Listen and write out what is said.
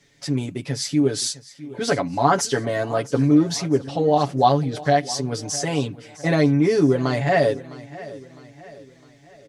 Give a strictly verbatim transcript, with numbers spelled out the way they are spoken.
to me because he was he was like a monster, man. Like the moves he would pull off while he was practicing was insane. And I knew in my head,